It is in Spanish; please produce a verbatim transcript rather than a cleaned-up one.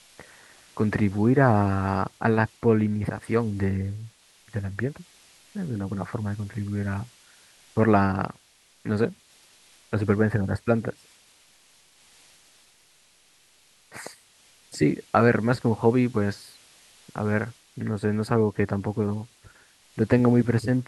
contribuir a, a la polinización de, del ambiente. ¿Eh? De una buena forma de contribuir a, por la, no sé, la supervivencia de las plantas. Sí, a ver, más que un hobby, pues, a ver, no sé, no es algo que tampoco lo tengo muy presente.